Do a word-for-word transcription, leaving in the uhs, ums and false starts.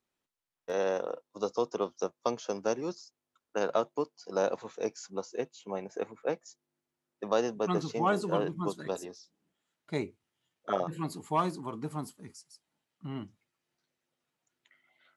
uh, of the total of the function values اللي هي output اللي هي f of x plus h minus f of x divided by the change in output values. Okay. Uh, difference of y's over difference of x's. Mm.